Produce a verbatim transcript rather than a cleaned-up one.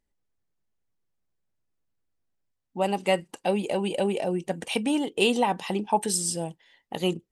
وانا بجد قوي قوي قوي قوي. طب بتحبي ايه لعبد الحليم حافظ اغاني؟